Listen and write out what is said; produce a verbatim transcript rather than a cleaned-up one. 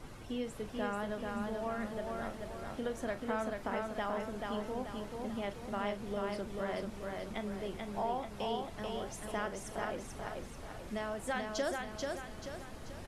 He is the he God, is the of, God of war and of love. He looks at a crowd of five thousand people, people, and he had five loaves of bread, bread and they and all they ate and were satisfied. Now it's not just, just, just